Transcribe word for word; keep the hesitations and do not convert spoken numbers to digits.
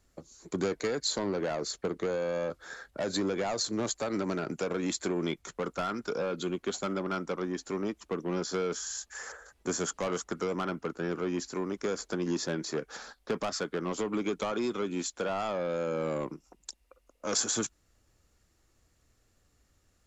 d'aquests són legals, perquè els il·legals no estan demanant el registre únic. Per tant, els únics que estan demanant el registre únic, perquè una de les, de les coses que te demanen per tenir el registre únic és tenir llicència. Què passa? Que no és obligatori registrar eh, a les